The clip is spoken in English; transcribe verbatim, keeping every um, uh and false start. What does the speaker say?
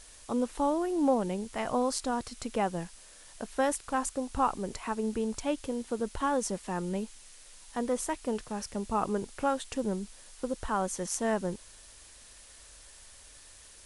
On the following morning they all started together, a first-class compartment having been taken for the Palliser family, and a second-class compartment close to them for the Palliser servant.